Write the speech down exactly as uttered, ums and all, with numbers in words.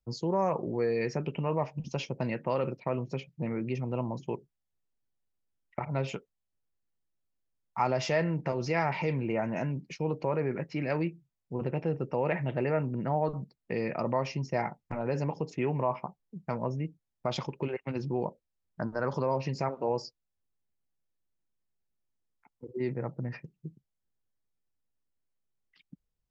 المنصورة، وسبت ونربع في مستشفى تانية، الطوارئ بتتحول لمستشفى تانية، ما بتجيش عندنا المنصورة. فاحنا ش... علشان توزيع حمل يعني، أن شغل الطوارئ بيبقى تقيل قوي، ودكاترة الطوارئ احنا غالبا بنقعد آه، اربعة وعشرين ساعة، انا لازم اخد في يوم راحة. فاهم قصدي؟ ما ينفعش اخد كل يوم من الاسبوع، يعني انا باخد اربعة وعشرين ساعة متواصل. حبيبي ربنا يخليك.